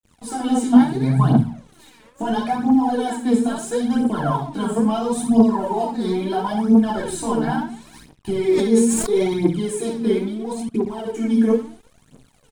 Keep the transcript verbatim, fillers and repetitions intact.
a las imágenes. Bueno, bueno, acá como una de las de estas celdas, bueno, transformados como robot en la mano de una persona que es, eh, que es este mismo sitio web Unicron.